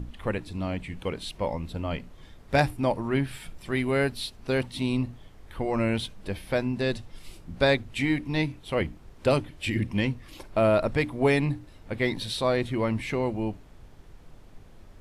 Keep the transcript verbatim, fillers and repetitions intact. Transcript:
credit to Nige, you got it spot on tonight. Beth, not Roof, three words, thirteen corners defended. Beg Dewdney, sorry, Doug Dewdney, uh, a big win against a side who I'm sure will